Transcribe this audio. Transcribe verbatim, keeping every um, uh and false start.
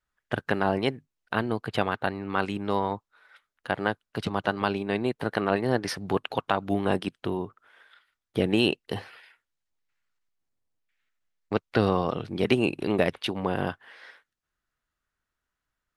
Terkenalnya anu Kecamatan Malino karena Kecamatan Malino ini terkenalnya disebut kota bunga gitu. Jadi eh, betul. Jadi nggak cuma